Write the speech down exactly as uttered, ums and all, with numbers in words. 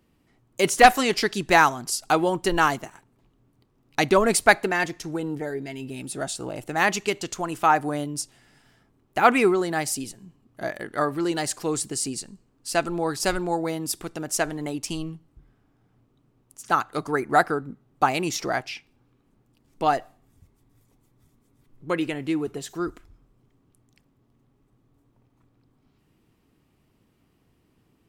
It's definitely a tricky balance. I won't deny that. I don't expect the Magic to win very many games the rest of the way. If the Magic get to twenty-five wins, that would be a really nice season, or a really nice close to the season. Seven more, seven more wins, put them at seven and eighteen. It's not a great record by any stretch, but what are you going to do with this group?